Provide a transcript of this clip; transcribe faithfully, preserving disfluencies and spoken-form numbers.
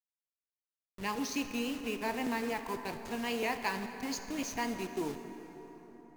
Nagusiki bigarren mailako pertsonaiak antzeztu izan ditu.